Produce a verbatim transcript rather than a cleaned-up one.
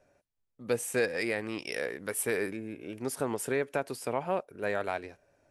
بس يعني بس النسخة المصرية بتاعته الصراحة لا يعلى عليها.